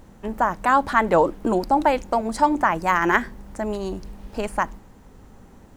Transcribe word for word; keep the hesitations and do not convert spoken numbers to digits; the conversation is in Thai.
จาก เก้าพัน เดี๋ยวหนูต้องไปตรงช่องจ่ายยานะจะมีเภสัช